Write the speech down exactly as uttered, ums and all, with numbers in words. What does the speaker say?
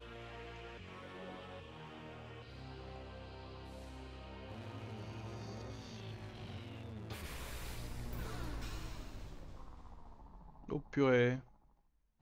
Oh purée.